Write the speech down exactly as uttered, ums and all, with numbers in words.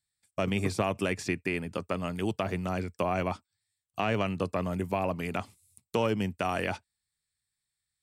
vai mihin Salt Lake Cityin, niin, tota noin, niin Utahin naiset on aivan, aivan tota noin, niin valmiina toimintaan ja